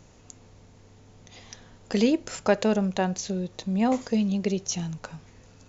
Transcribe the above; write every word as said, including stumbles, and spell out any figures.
клип в котором танцует мелкая негритянка